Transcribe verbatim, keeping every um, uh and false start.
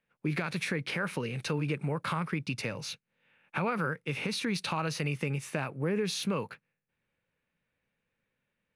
We've got to tread carefully until we get more concrete details. However, if history's taught us anything, it's that where there's smoke,